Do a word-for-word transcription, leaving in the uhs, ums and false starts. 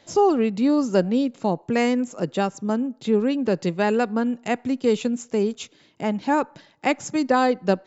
also reduce the need for plans adjustment during the development application stage and help expedite the